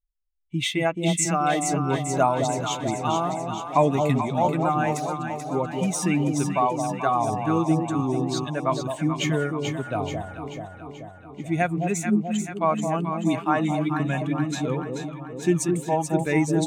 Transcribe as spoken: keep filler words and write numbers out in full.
He shared insights on what DAOs actually are, how they can be organized, what he thinks about DAO building tools, and about the future of the DAO. If you haven't listened to part one, we highly recommend to do so, since it forms the basis